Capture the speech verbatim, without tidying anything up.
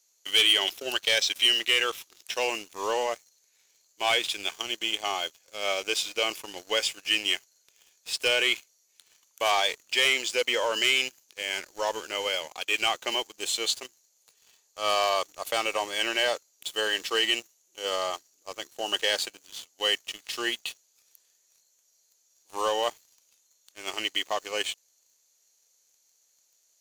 video on formic acid fumigator for controlling varroa mites in the honeybee hive. Uh, this is done from a West Virginia study by James W. Armin and Robert Noel. I did not come up with this system. Uh, I found it on the internet. It's very intriguing. Uh, I think formic acid is a way to treat varroa in the honeybee population.